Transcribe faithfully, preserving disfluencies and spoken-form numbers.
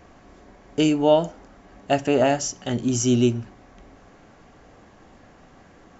AWOL F A S and E Z LINK